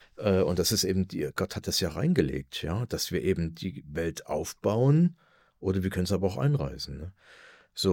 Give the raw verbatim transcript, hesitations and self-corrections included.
Äh, und das ist eben, die, Gott hat das ja reingelegt, ja, dass wir eben die Welt aufbauen oder wir können es aber auch einreißen. Ne? So.